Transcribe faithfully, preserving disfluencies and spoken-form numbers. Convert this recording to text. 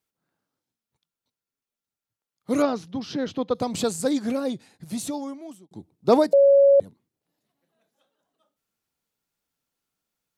Раз в душе что-то там сейчас заиграй, веселую музыку. Давайте.